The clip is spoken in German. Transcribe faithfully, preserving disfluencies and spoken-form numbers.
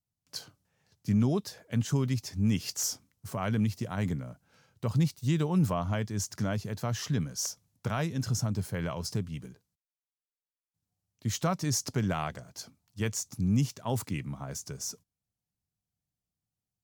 Die Not entschuldigt nichts, vor allem nicht die eigene. Doch nicht jede Unwahrheit ist gleich etwas Schlimmes. Drei interessante Fälle aus der Bibel. Die Stadt ist belagert. Jetzt nicht aufgeben, heißt es.